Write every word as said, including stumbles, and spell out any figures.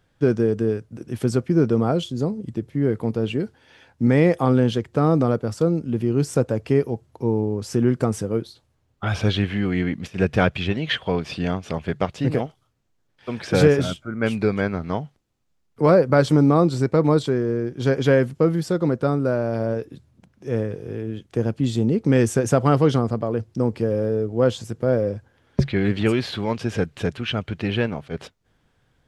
de, de, de, de- il faisait plus de dommages, disons, il était plus euh, contagieux, mais en l'injectant dans la personne, le virus s'attaquait aux, aux cellules cancéreuses. Ah, ça j'ai vu, oui, oui. Mais c'est de la thérapie génique, je crois aussi, hein. Ça en fait partie, OK. non? Donc ça, J'ai- c'est un j- peu le même domaine, non? Ouais, ben je me demande, je sais pas, moi, j'ai- j'ai- j'avais pas vu ça comme étant de la euh, thérapie génique, mais c'est c'est la première fois que j'en entends parler. Donc, euh, ouais, je sais pas. euh, Parce que les virus, souvent, tu sais, ça, ça touche un peu tes gènes, en fait.